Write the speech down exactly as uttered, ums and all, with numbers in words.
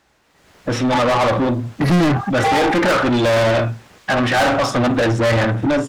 بحس ان انا رايح على طول. بس هي الفكره في ال- انا مش عارف اصلا ابدا ازاي، يعني في ناس